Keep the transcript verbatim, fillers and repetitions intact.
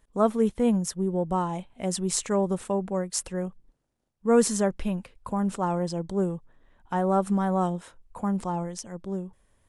Lovely things we will buy as we stroll the faubourgs through. Roses are pink, cornflowers are blue. I love my love, cornflowers are blue.